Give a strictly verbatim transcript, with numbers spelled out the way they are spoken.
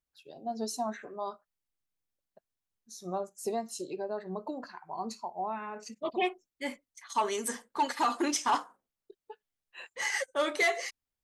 觉，那就像什么什么随便起一个叫什么贡卡王朝啊这种。OK， 好名字，贡卡王朝。OK，